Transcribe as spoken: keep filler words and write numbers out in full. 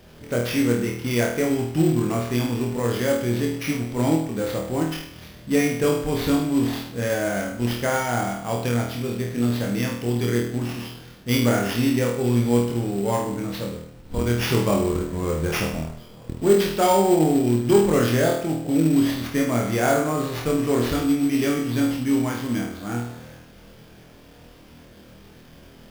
expectativa de que até outubro nós tenhamos um projeto executivo pronto dessa ponte e aí então possamos é, buscar alternativas de financiamento ou de recursos em Brasília ou em outro órgão financiador. Qual deve ser o valor dessa ponte? O edital do projeto com o sistema viário nós estamos orçando em um milhão e duzentos mil mais ou menos, né?